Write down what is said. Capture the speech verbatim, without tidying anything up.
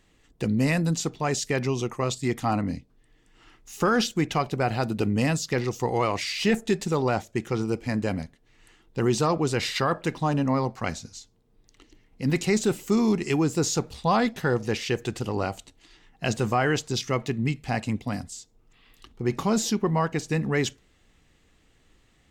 Demand and supply schedules across the economy. First, we talked about how the demand schedule for oil shifted to the left because of the pandemic. The result was a sharp decline in oil prices. In the case of food, it was the supply curve that shifted to the left as the virus disrupted meatpacking plants. But because supermarkets didn't raise